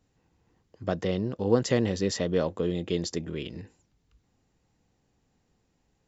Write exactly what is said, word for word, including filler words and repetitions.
but then Owen Tan has this habit of going against the grain